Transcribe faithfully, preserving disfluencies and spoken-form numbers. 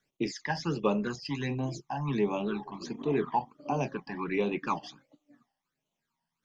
Escasas bandas chilenas han elevado el concepto de pop a la categoría de causa.